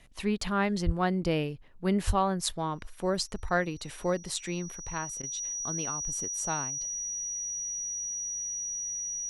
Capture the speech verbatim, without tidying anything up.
Three times in one day, Windfall and Swamp forced the party to ford the stream for passage on the opposite side.